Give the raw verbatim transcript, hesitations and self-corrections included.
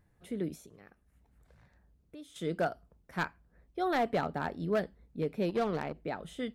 去旅行啊。第十个卡，用来表达疑问，也可以用来表示